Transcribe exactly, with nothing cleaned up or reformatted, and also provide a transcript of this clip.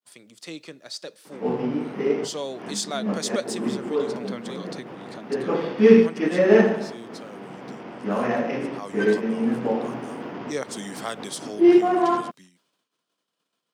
I think you've taken a step forward. So it's like perspective is a really sometimes you gotta take what you can to go. Yeah. So you've had this whole period just be